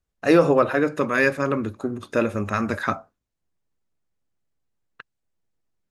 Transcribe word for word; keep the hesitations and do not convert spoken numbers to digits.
ايوه، هو الحاجة الطبيعية فعلا بتكون مختلفة، انت عندك حق.